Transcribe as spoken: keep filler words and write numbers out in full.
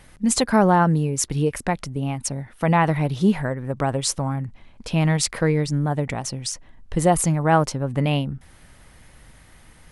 Mister Carlyle mused, but he expected the answer, for neither had he heard of the brothers Thorne, tanners, curriers, and leather dressers, possessing a relative of the name.